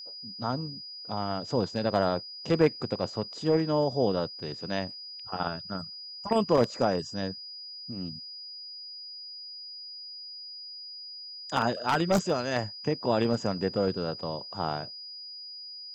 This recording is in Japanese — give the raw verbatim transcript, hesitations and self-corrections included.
なん、あー、そうですね。だから、ケベックとかそっち寄りの方だったですよね。はい。うんトロントは近いですね。うん。あ、ありますよね。結構ありますよね。デトロイトだと。はい。